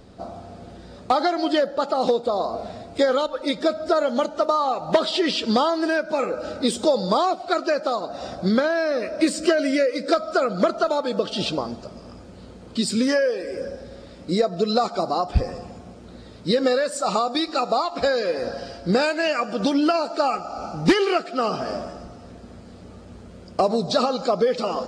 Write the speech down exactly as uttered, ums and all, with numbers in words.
अगर मुझे पता होता कि रब इकहत्तर मर्तबा बख्शिश मांगने पर इसको माफ कर देता, मैं इसके लिए इकहत्तर मर्तबा भी बख्शिश मांगता। किस लिए? ये अब्दुल्लाह का बाप है, ये मेरे सहाबी का बाप है, मैंने अब्दुल्लाह का दिल रखना है। अबू जहल का बेटा